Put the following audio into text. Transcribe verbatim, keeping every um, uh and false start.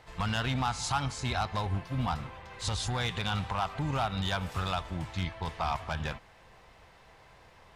menerima sanksi atau hukuman sesuai dengan peraturan yang berlaku di Kota Banjar.